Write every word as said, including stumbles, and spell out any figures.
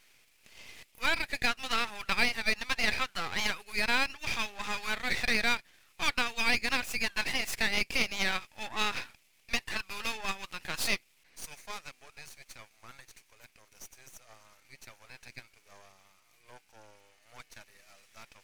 weerarka gaadmada ah oo dhacay habeennimadii Axadda ayaa ugu yaraan waxa uu ahaa weerar xiriira oo dhaawacay ganacsiga dalxiiska ee Kenya oo ah mid halbowlow ah waddankaasi. So far the bodies which have managed to collect on the streets uh, which have already taken to our local mortuary are that of